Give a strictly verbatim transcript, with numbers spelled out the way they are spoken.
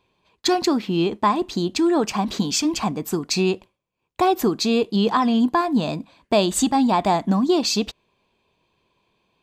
专注于白皮猪肉产品生产的组织。该组织于二零零八年被西班牙的农业食品